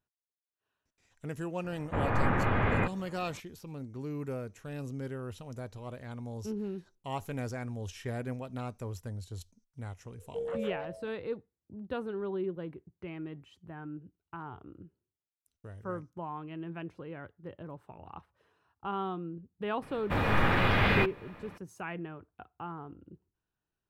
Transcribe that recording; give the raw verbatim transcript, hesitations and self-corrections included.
And if you're wondering, a lot of times, like, oh my gosh, someone glued a transmitter or something like that to a lot of animals. Mm-hmm. Often as animals shed and whatnot, those things just naturally fall off. Yeah, so it doesn't really like damage them um, right, for right. long, and eventually are, it'll fall off. Um, they also, they, just a side note, um,